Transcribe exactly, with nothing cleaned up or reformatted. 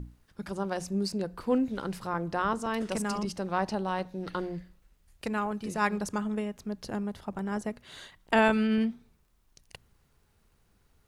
Ich wollte gerade sagen, weil es müssen ja Kundenanfragen da sein, dass genau. die dich dann weiterleiten an... Genau, und die, die sagen, das machen wir jetzt mit, äh, mit Frau Banasek. Ähm,